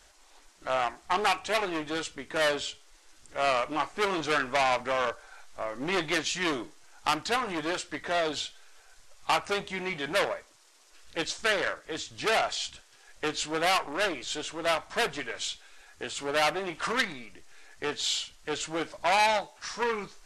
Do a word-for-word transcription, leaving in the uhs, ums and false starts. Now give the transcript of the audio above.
Um, I'm not telling you this because uh, my feelings are involved or, or me against you. I'm telling you this because I think you need to know it. It's fair. It's just. It's without race. It's without prejudice. It's without any creed. It's, it's with all truth